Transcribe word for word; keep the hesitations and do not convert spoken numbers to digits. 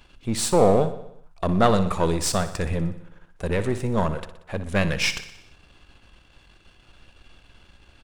He saw, a melancholy sight to him, that everything on it had vanished.